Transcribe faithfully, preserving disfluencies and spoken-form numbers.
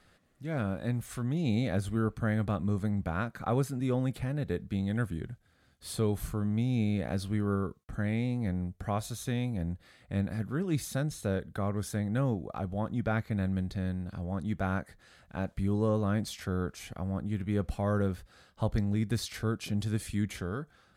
Yeah, and for me, as we were praying about moving back, I wasn't the only candidate being interviewed. So for me, as we were praying and processing and and had really sensed that God was saying, no, I want you back in Edmonton. I want you back at Beulah Alliance Church. I want you to be a part of helping lead this church into the future.